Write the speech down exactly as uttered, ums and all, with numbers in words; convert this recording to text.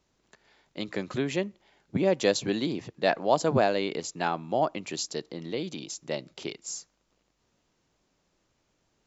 In conclusion, we are just relieved that Water Valley is now more interested in ladies than kids.